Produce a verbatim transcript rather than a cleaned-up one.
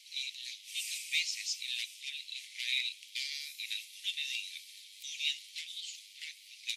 muchas veces en la cual Israel ha en alguna medida orientado su práctica